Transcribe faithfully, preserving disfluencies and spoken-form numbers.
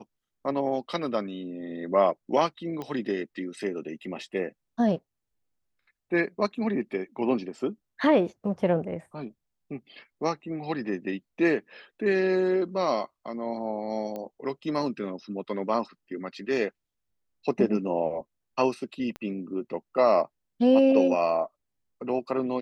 あの、カナダには、ワーキングホリデーっていう制度で行きまして、はい。で、ワーキングホリデーってご存知です？はい、もちろんです。はい。うん、ワーキングホリデーで行って、で、まあ、あのーロッキーマウンテンのふもとのバンフっていう街で、ホテルのハウスキーピングとか、あとへえ、は、ローカルの